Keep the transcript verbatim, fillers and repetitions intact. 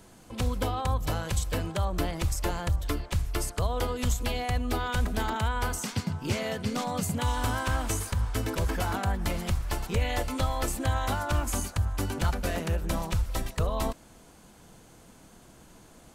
budować ten domek z kart, skoro już nie ma nas. Jedno z nas, kochanie, jedno z nas na pewno.